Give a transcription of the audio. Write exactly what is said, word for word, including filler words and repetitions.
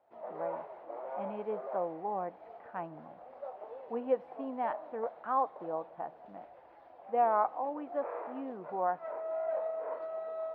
grace, and it is the Lord's kindness. We have seen that throughout the Old Testament. There are always a few who are